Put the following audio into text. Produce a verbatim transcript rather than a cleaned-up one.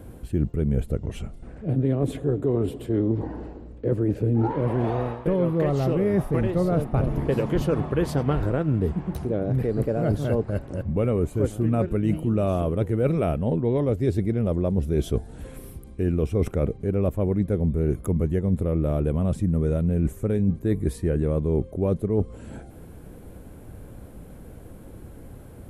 si el premio a esta cosa. And the Oscar goes to Everything, Everywhere. Todo a la vez, en todas partes. Pero qué sorpresa más grande. La verdad es que me he quedado en shock. Bueno, pues es una película, habrá que verla, ¿no? Luego a las diez, si quieren, hablamos de eso. En los Oscar era la favorita, competía contra la alemana Sin Novedad en el Frente, que se ha llevado cuatro.